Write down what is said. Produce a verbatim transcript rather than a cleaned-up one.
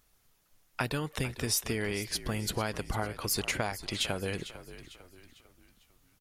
I don't think this theory explains why the particles attract each other.